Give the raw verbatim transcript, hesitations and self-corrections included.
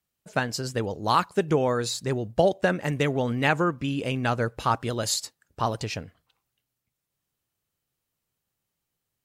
fences, they will lock the doors, they will bolt them, and there will never be another populist politician.